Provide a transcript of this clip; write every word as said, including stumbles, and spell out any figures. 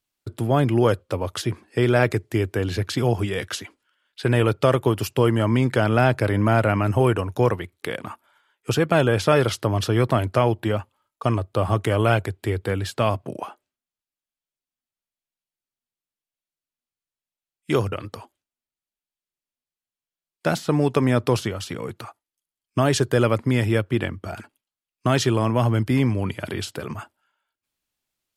vain luettavaksi, ei lääketieteelliseksi ohjeeksi. Sen ei ole tarkoitus toimia minkään lääkärin määräämän hoidon korvikkeena. Jos epäilee sairastavansa jotain tautia, kannattaa hakea lääketieteellistä apua. Johdanto. Tässä muutamia tosiasioita. Naiset elävät miehiä pidempään. Naisilla on vahvempi immuunijärjestelmä.